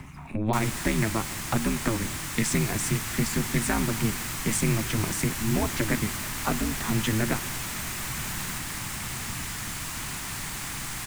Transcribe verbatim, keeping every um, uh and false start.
ꯋꯥꯏꯇꯩꯅꯕ ꯑꯗꯨꯝ ꯇꯧꯏ꯫ ꯏꯁꯤꯡ ꯑꯁꯤ ꯐꯤꯁꯨ ꯐꯤꯖꯥꯝꯕꯒꯤ ꯏꯁꯤꯡ ꯃꯆꯨꯝ ꯑꯁꯤ ꯃꯣꯠꯇ꯭ꯔꯒꯗꯤ ꯑꯗꯨꯝ ꯊꯝꯖꯤꯜꯂꯒ